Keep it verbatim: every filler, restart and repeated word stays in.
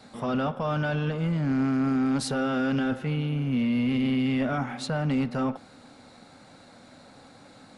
خلقنا الإنسان في أحسن تقويم